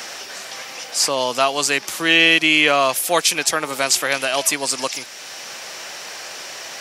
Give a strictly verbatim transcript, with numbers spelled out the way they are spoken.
So that was a pretty uh, fortunate turn of events for him that L T wasn't looking.